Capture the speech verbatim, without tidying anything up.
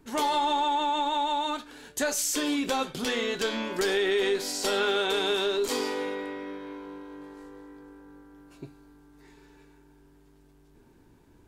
Road to see the bleeding races.